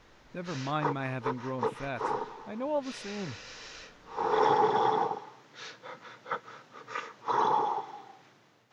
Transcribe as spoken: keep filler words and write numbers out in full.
Never mind my having grown fat. I know all the same.